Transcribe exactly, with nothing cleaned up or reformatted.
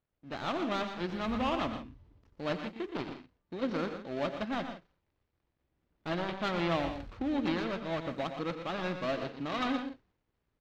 The hourglass isn't on the bottom, like it should be. Blizzard, what the heck? I know it's kind of, you know, cool here, like, oh, it's a block with a fire, but it's not.